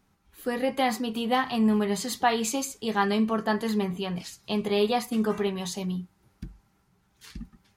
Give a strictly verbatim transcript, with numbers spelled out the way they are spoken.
Fue retransmitida en numerosos países y ganó importantes menciones, entre ellas cinco premios Emmy.